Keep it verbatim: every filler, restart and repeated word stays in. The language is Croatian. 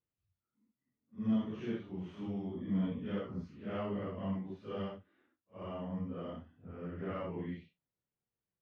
Na početku su ima japanskih jabuka, bambusa, pa onda e, grabovih